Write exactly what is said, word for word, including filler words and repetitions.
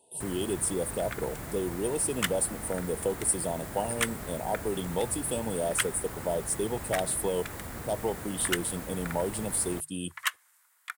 created C F Capital, the real estate investment firm that focuses on acquiring and operating multifamily assets that provide stable cash flow, capital appreciation, and a margin of safety